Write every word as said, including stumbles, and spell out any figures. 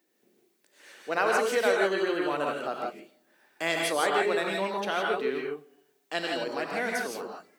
When I was a kid, I really, really wanted a puppy. And so I did what any normal child would do and annoyed my parents for one.